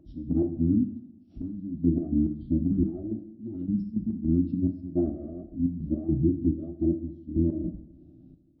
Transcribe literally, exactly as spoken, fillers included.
Ok, fez um julgamento sobre ela e aí simplesmente não se vai lá e vai botar até a pessoa